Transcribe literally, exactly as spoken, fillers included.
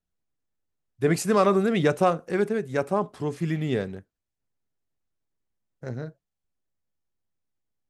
Demek istediğimi anladın değil mi? Yatağın, evet evet, yatağın profilini yani. Hı hı.